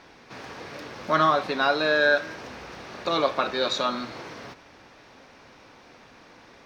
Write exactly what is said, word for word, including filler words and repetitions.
Bueno, al final eh, todos los partidos son